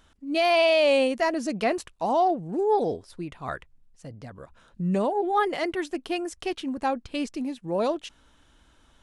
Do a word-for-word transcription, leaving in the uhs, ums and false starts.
"Nay, that is against all rule, sweetheart," said Deborah. "No one enters the king's kitchen without tasting his royal ch